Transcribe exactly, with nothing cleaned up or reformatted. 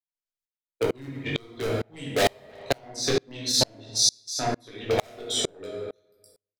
Rue du Docteur Houybard, quarante-sept mille cent dix Sainte-Livrade-sur-Loire